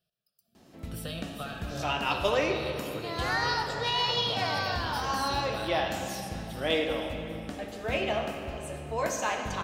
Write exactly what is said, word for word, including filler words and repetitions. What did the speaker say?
The same platform. Monopoly? No, dreidel! Ah, yes, dreidel. A dreidel is a four-sided top.